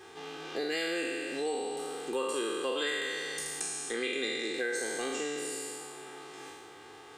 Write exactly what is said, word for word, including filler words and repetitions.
And then we'll go to public and we can declare some functions.